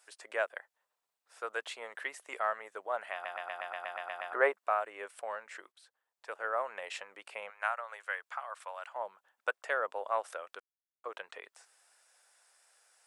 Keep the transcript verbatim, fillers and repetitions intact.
together, so that she increased the army the one half, great body of foreign troops, till her own nation became not only very powerful at home, but terrible also to potentates.